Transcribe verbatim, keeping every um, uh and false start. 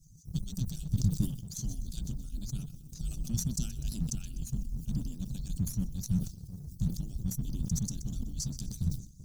เป็นมาตรการที่ถูกต้องของทางกฎหมายนะครับเราก็เข้าใจและเห็นใจคนอดีตและพนักงานทุกคนนะครับแต่ก็หวังว่าคนอดีตจะเข้าใจพวกเราด้วยเช่นกันครับ